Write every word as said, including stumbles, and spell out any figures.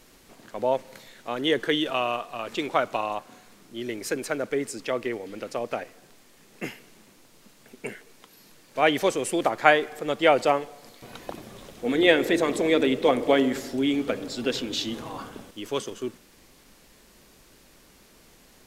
好不好？啊，你也可以啊啊，尽快把你领圣餐的杯子交给我们的招待。把以弗所书打开，翻到第二章，我们念非常重要的一段关于福音本质的信息啊，以弗所书。